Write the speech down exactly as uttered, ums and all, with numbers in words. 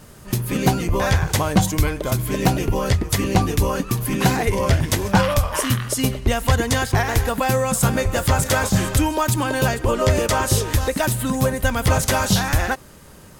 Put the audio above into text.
feeling the boy. My instrumental, feeling the boy, feeling the boy, feeling the boy. See, see, therefore the nyash like a virus, I make the flash crash. Too much money like Polo a bash. They catch flu anytime I flash cash.